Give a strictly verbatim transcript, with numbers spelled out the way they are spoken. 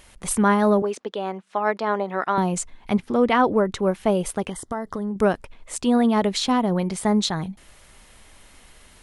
The smile always began far down in her eyes and flowed outward to her face like a sparkling brook stealing out of shadow into sunshine.